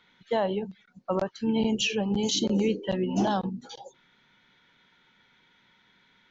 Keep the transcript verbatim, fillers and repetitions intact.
byayo wabatumyeho inshuro nyinshi ntiwitabire inama